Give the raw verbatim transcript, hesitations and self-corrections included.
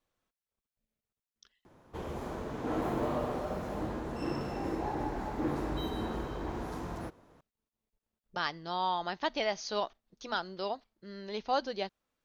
Ma no, ma infatti adesso ti mando mm, le foto di